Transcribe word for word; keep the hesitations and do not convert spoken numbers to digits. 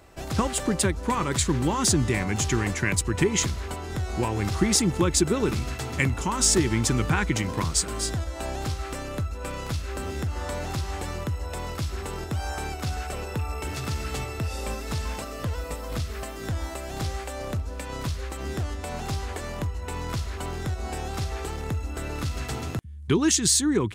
helps protect products from loss and damage during transportation, while increasing flexibility and cost savings in the packaging process. Delicious cereal